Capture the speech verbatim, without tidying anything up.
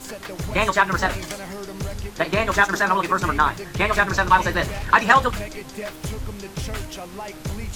Daniel chapter number seven. Daniel chapter number seven, I'm looking at verse number nine. Daniel chapter number seven, the Bible says this. I beheld till...